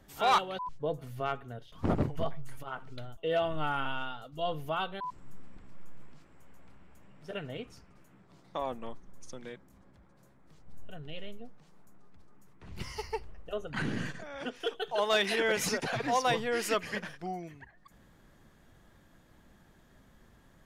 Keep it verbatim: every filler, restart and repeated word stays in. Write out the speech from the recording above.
Fuck! Bob Wagner. Bob Wagner. Jongen, Bob Wagner. Is that a nade? Oh no, it's no nade. Is that a nade, Angel? That was a nade. All I hear is all I hear is a big boom.